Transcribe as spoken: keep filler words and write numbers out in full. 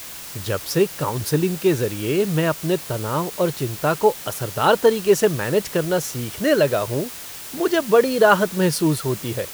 जब से काउंसलिंग के ज़रिए मैं अपने तनाव और चिंता को असरदार तरीके से मैनेज करना सीखने लगा हूँ, मुझे बड़ी राहत महसूस होती है।